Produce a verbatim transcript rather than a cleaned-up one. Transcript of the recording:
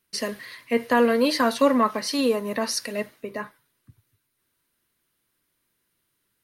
et tal on isa surmaga siiani raske leppida.